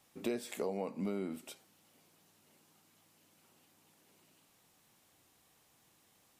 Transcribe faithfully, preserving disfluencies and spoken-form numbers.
The desk I want moved.